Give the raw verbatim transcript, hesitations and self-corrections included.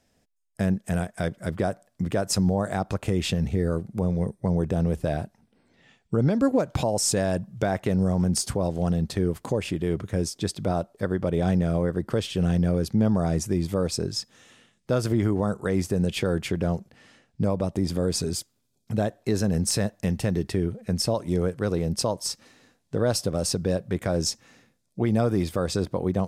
And and I, I've got we've got some more application here when we're when we're done with that. Remember what Paul said back in Romans twelve, one and two? Of course you do, because just about everybody I know, every Christian I know has memorized these verses. Those of you who weren't raised in the church or don't know about these verses, that isn't in- intended to insult you. It really insults the rest of us a bit because we know these verses, but we don't